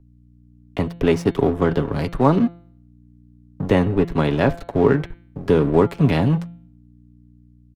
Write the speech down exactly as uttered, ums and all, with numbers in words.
and place it over the right one. Then with my left cord, the working end,